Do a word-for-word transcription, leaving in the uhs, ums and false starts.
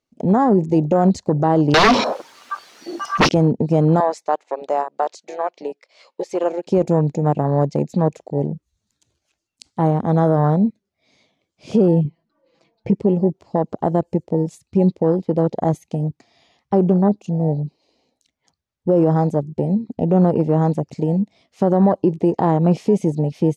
Now, if they don't kubali, you can you can now start from there, but do not like usirarukie tu mtu mara moja. It's not cool. Aya, another one. Hey, people who pop other people's pimples without asking. I do not know where your hands have been. I don't know if your hands are clean. Furthermore, if they are, my face is my face.